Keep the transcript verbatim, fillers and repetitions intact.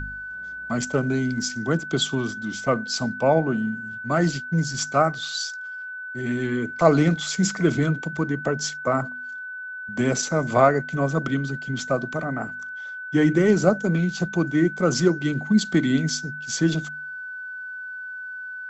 mas também cinquenta pessoas do estado de São Paulo e mais de quinze estados, eh, talentos se inscrevendo para poder participar dessa vaga que nós abrimos aqui no estado do Paraná. E a ideia exatamente é poder trazer alguém com experiência, que seja